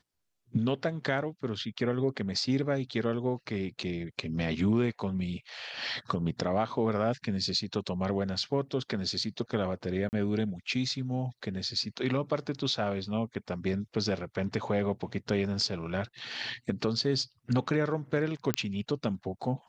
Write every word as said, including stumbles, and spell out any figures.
no tan caro, pero sí quiero algo que me sirva y quiero algo que, que, que me ayude con mi, con mi trabajo, ¿verdad? Que necesito tomar buenas fotos, que necesito que la batería me dure muchísimo, que necesito, y luego aparte tú sabes, ¿no? Que también pues de repente juego poquito ahí en el celular. Entonces, no quería romper el cochinito tampoco.